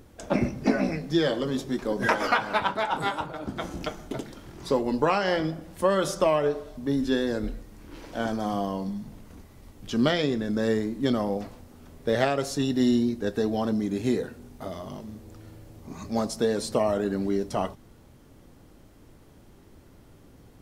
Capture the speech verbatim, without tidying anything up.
Yeah, let me speak on that. So when Brian first started, B J and and um, Jermaine, and they, you know, they had a C D that they wanted me to hear. Um, once they had started and we had talked.